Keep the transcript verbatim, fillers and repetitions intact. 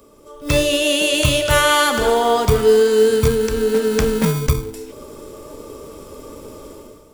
見守る